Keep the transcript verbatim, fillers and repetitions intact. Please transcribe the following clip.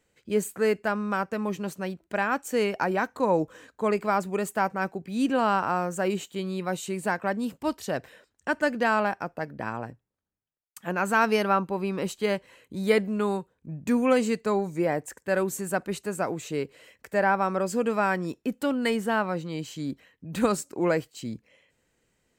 jestli tam máte možnost najít práci a jakou, kolik vás bude stát nákup jídla a zajištění vašich základních potřeb a tak dále a tak dále. A na závěr vám povím ještě jednu důležitou věc, kterou si zapište za uši, která vám rozhodování i to nejzávažnější dost ulehčí.